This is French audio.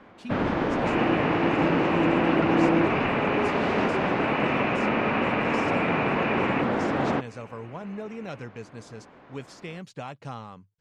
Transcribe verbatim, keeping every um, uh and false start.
As over one million other businesses with Stamps dot com.